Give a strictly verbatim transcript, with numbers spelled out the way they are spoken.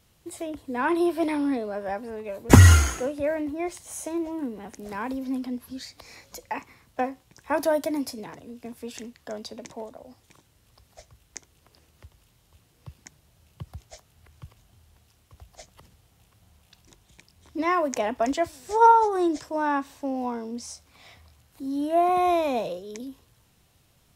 See, not even a room of absolute confusion. Go here, and here's the same room of not even in confusion. Uh, but how do I get into not even confusion? Go into the portal. Now we got a bunch of falling platforms. Yay!